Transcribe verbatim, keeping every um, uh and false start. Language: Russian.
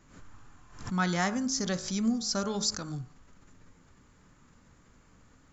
малявин серафиму саровскому